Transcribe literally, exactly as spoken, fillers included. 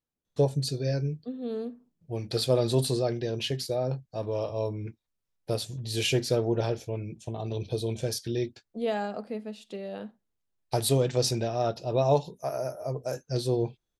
getroffen zu werden. Mhm. Und das war dann sozusagen deren Schicksal, aber ähm, das, dieses Schicksal wurde halt von, von anderen Personen festgelegt. Ja, okay, verstehe. Halt so etwas in der Art. Aber auch, äh, äh, also